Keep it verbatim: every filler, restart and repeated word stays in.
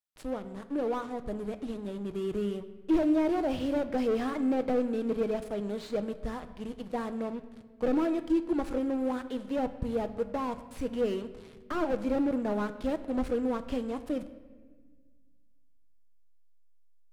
Tuana nĩwe wahotanire ihenya-inĩ rĩrĩ. Ihenya rĩarehire ngahĩha nenda-inĩ rĩrĩa final cia mita ngiri ithano. Kũrũmanyũki kuma bũrũri-inĩ wa Ethiopia Godaf Tsegay agũthire mũruna wake kuma bũrũri-inĩ wa Kenya Faith